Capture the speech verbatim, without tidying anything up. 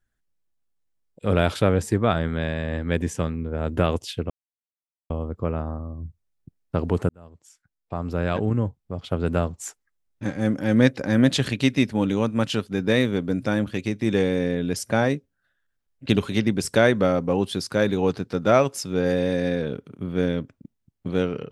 אולי עכשיו יש סיבה עם אה, מדיסון והדארטס שלו וכל התרבות הדארטס. פעם זה היה אונו ועכשיו זה דארטס. האמת, האמת שחיכיתי אתמול לראות Match of the Day, ובינתיים חיכיתי לסקאי, כאילו חיכיתי בסקאי, בערוץ של סקאי לראות את הדארטס, ו... ו...